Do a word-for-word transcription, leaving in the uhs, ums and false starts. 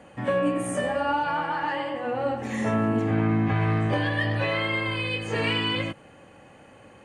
inside of me.